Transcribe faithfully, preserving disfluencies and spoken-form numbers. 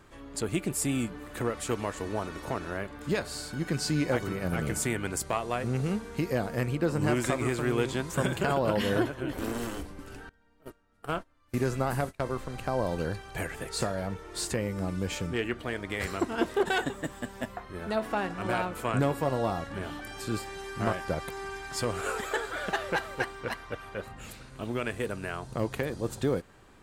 So he can see Corrupt Shield Marshal one in the corner, right? Yes, you can see every I can, enemy. I can see him in the spotlight. Mm-hmm. He, yeah, and he doesn't Losing have cover his from, religion from Kal-El there. Huh? He does not have cover from Kal-El there. Perfect. Sorry, I'm staying on mission. Yeah, you're playing the game. I'm, yeah. No fun I'm allowed. having fun. No fun allowed. Yeah. It's just All muck right. duck. So I'm going to hit him now. Okay, let's do it.